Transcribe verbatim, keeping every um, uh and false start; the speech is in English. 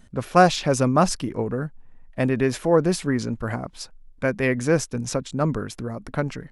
The flesh has a musky odor, and it is for this reason, perhaps, that they exist in such numbers throughout the country.